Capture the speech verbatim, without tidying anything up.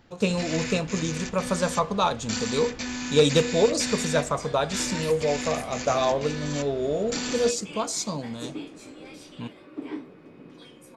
eu tenho o tempo livre para fazer a faculdade, entendeu? E aí depois que eu fizer a faculdade, sim, eu volto a, a dar aula em uma outra situação, né?